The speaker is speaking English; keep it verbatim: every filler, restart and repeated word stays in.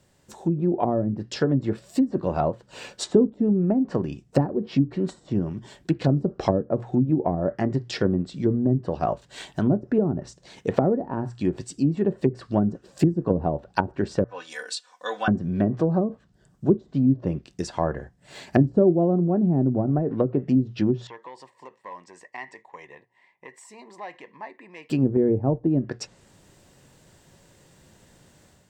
who you are and determines your physical health, so too mentally, that which you consume becomes a part of who you are and determines your mental health. And let's be honest, if I were to ask you if it's easier to fix one's physical health after several years or one's mental health, which do you think is harder? And so while on one hand one might look at these Jewish circles of flip phones as antiquated, it seems like it might be making a very healthy and potential